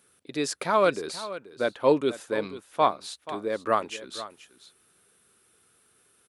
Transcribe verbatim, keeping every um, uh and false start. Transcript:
It is cowardice that holdeth them fast to their branches.